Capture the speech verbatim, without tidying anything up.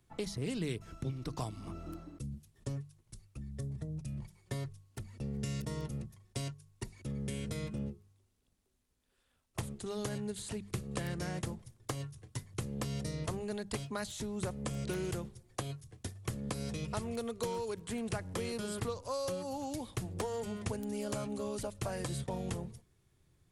ese ele punto com. Off to the land of sleep, then I go. I'm gonna take my shoes up the door. I'm gonna go where dreams like rivers flow. Whoa, when the alarm goes off, I just won't know